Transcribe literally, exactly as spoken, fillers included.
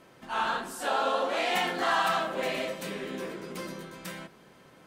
I'm so